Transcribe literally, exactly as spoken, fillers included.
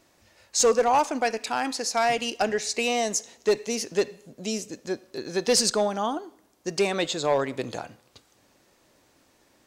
So that often by the time society understands that, these, that, these, that, that this is going on, the damage has already been done.